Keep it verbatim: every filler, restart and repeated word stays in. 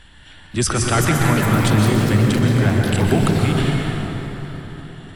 जिसका starting point होना चाहिए बेंजामिन ग्रैंट की बुक थी